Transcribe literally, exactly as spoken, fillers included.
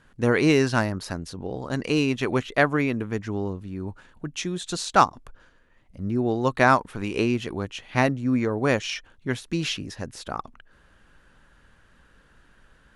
There is, I am sensible, an age at which every individual of you would choose to stop, and you will look out for the age at which, had you your wish, your species had stopped.